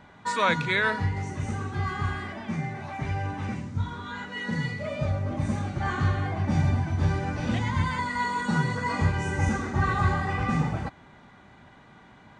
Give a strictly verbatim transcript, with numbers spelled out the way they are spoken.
Looks like here.